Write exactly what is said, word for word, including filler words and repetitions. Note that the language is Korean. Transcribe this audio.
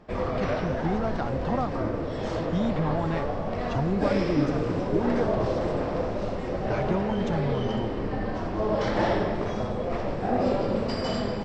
티켓팅 부인하지 않더라고요. 이 병원에 정관계 의사들이 몰려들었어요. 나경원 장관